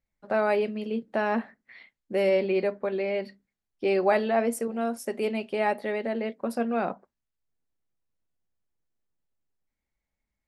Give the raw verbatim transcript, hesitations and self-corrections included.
estaba ahí en mi lista de libros por leer, que igual a veces uno se tiene que atrever a leer cosas nuevas.